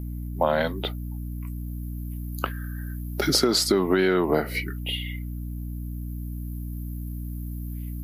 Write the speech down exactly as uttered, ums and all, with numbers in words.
mind. This is the real refuge.